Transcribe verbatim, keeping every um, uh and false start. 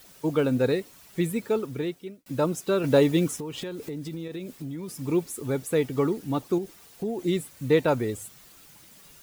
ಅವುಗಳೆಂದರೆ physical break ಇನ್, dumpster diving, social engineering, news groups ವೆಬ್ಸೈಟ್ಗಳು ಮತ್ತು ಹೂ ಈಸ್ ಡೇಟಾಬೇಸ್.